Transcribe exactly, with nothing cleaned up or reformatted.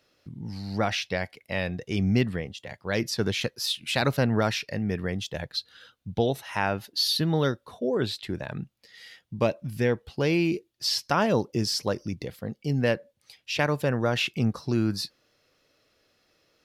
Rush deck and a mid-range deck, right? So the Sh- Shadowfen Rush and mid-range decks both have similar cores to them, but their play style is slightly different in that Shadowfen Rush includes